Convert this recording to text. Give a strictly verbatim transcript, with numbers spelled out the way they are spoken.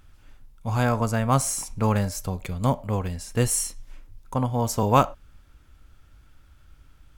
おはようございます。ローレンス東京のローレンスです。この放送は